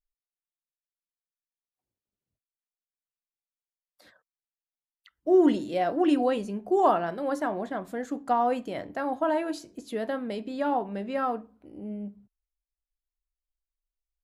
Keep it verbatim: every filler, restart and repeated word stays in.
物理，物理我已经过了，那我想我想分数高一点，但我后来又觉得没必要，没必要，嗯，